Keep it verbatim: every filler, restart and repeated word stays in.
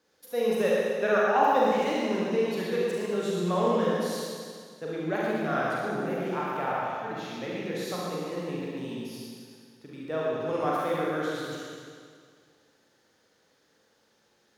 Things that, that are often hidden when things are good. It's in those moments that we recognize, oh, maybe I've got a heart issue. Maybe there's something in me that needs to be dealt with. One of my favorite verses